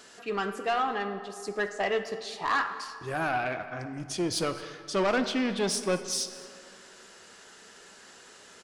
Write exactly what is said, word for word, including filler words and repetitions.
a few months ago, and I'm just super excited to chat. Yeah, I, I, me too. So, so why don't you just let's